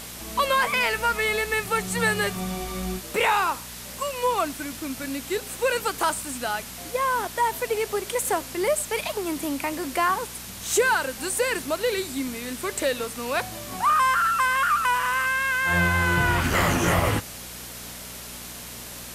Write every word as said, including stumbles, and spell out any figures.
Og nå har hele familien min forsvunnet. Bra! God morgen, fru Pumpernickel. For en fantastisk dag. Ja, det er fordi vi bor i Klesopolis, hvor ingenting kan gå galt. Kjære, det ser ut som at lille Jimmy vil fortelle oss noe. Ah!